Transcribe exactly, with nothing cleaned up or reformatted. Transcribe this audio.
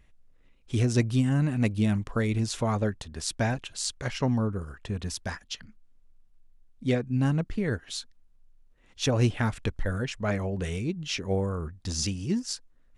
He has again and again prayed his father to dispatch a special murderer to dispatch him. Yet none appears. Shall he have to perish by old age or disease?